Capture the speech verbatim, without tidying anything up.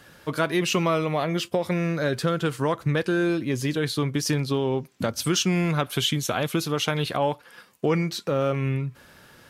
Gerade eben schon mal nochmal angesprochen, Alternative Rock, Metal, ihr seht euch so ein bisschen so dazwischen, habt verschiedenste Einflüsse wahrscheinlich auch und ähm,